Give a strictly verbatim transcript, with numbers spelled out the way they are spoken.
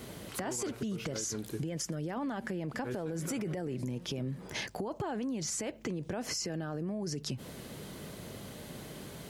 Tas ir Pīters, viens no jaunākajiem kapelas Dziga dalībniekiem. Kopā viņi ir septiņi profesionāli mūziķi.